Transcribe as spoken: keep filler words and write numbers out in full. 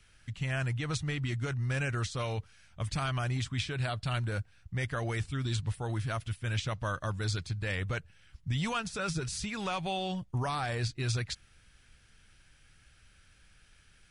you can, and give us maybe a good minute or so of time on each. We should have time to make our way through these before we have to finish up our, our visit today. But the U N says that sea level rise is ex-